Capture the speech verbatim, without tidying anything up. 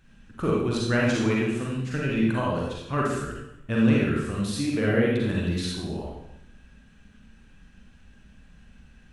Cook was graduated from Trinity College, Hartford, and later from Seabury Divinity School.